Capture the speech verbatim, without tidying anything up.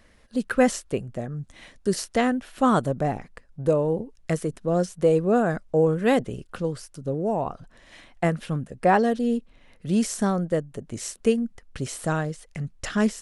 requesting them to stand farther back, though, as it was, they were already close to the wall, and from the gallery resounded the distinct, precise, and